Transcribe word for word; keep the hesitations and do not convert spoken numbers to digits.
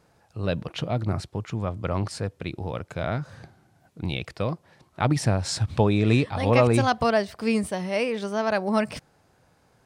Lebo čo ak nás počúva v Bronxe pri uhorkách niekto, aby sa spojili a Lenka volali... Lenka chcela povedať v Queense, hej, že zavaram uhorky